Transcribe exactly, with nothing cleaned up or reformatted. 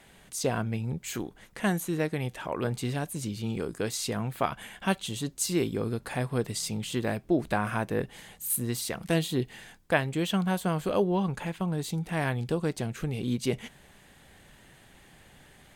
假民主看似在跟你讨论，其实他自己已经有一个想法，他只是借由一个开会的形式来布达他的思想，但是感觉上他虽然说、呃、我很开放的心态啊，你都可以讲出你的意见，